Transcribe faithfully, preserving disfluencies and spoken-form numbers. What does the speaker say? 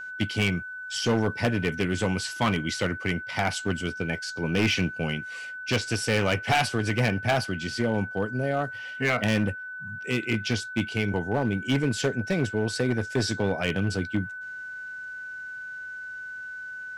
became so repetitive that it was almost funny. We started putting passwords with an exclamation point just to say, like, passwords again, passwords. You see how important they are? Yeah. And it, it just became overwhelming. Even certain things, we'll say the physical items, like you